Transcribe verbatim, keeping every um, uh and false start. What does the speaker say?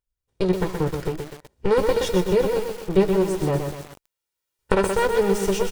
или походкой, но это лишь мой первый беглый взгляд. Расслабленно сижу